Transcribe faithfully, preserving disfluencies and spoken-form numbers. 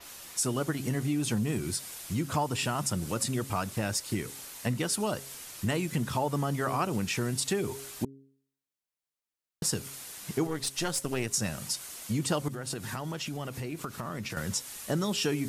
Celebrity interviews or news, you call the shots on what's in your podcast queue. And guess what? Now you can call them on your auto insurance too. It works just the way it sounds. You tell Progressive how much you want to pay for car insurance, and they'll show you